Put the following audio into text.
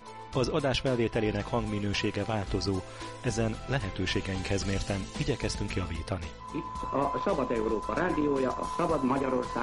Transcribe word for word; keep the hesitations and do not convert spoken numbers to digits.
Az adás felvételének hangminősége változó, ezen lehetőségeinkhez mérten igyekeztünk javítani. Itt a Szabad Európa rádiója, a Szabad Magyarország